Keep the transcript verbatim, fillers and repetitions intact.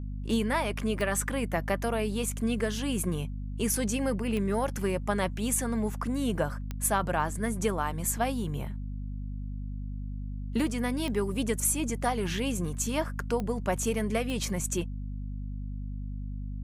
И иная книга раскрыта, которая есть книга жизни, и судимы были мертвые по написанному в книгах, сообразно с делами своими. Люди на небе увидят все детали жизни тех, кто был потерян для вечности,